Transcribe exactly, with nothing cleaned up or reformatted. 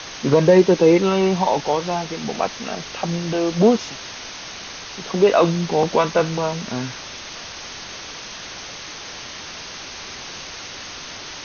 Gần đây tôi thấy là họ có ra cái bộ mắt là Thunderbolts, không biết ông có quan tâm không? À,